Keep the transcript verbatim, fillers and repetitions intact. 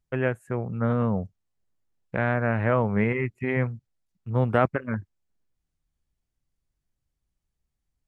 Olha só, não. Cara, realmente não dá pra.